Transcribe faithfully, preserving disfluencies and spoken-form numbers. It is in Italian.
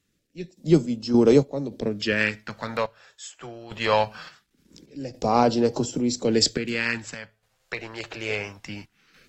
Io, io vi giuro, io quando progetto, quando studio le pagine, costruisco le esperienze per i miei clienti,